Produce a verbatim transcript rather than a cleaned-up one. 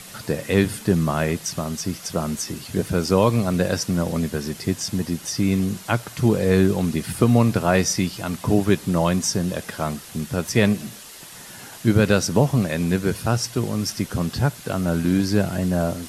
Der elfte Mai zweitausendzwanzig. Wir versorgen an der Essener Universitätsmedizin aktuell um die fünfunddreißig an Covid neunzehn erkrankten Patienten. Über das Wochenende befasste uns die Kontaktanalyse einer